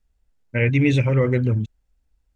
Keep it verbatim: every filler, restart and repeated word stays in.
آه، دي ميزة حلوة جدا.